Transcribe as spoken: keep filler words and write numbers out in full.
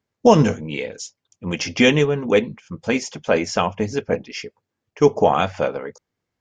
Wandering years, in which Journeyman went from place to place after his apprenticeship to acquire further experience.